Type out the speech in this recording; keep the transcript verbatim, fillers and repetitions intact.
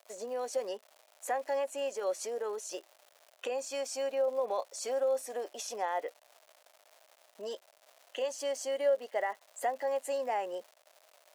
事業所にさんかげつ以上就労し、研修終了後も就労する意思がある。に、研修終了日からさんかげつ以内に